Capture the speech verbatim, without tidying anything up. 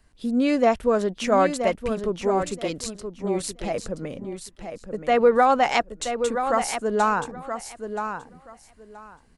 He knew that was a charge that, that people brought against newspaper men, that they were rather apt to cross the line.